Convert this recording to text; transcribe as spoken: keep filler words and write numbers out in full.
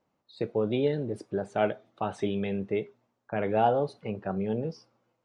Se podían desplazar fácilmente cargados en camiones